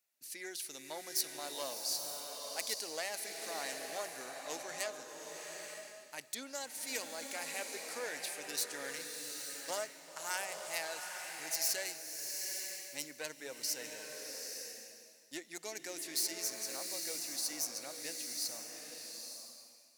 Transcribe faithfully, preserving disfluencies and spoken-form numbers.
Fears for the moments of my loves. I get to laugh and cry and wonder over heaven. I do not feel like I have the courage for this journey, but I have, what does it say? Man, you better be able to say that. You're going to go through seasons, and I'm going to go through seasons, and I've been through some.